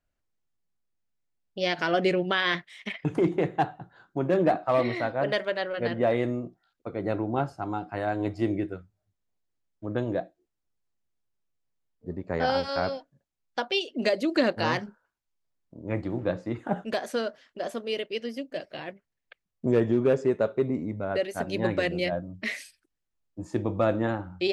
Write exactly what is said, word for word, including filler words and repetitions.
Ya, kalau di rumah. Iya. Mudah nggak kalau misalkan Benar, benar, benar. ngerjain pekerjaan rumah sama kayak nge-gym gitu? Mudah nggak? Jadi kayak angkat. Eh, tapi nggak juga Hah? kan? Nggak juga sih. Nggak se nggak semirip itu juga kan? Nggak juga sih, tapi Dari segi diibaratkannya gitu bebannya. kan. Si bebannya. Iya,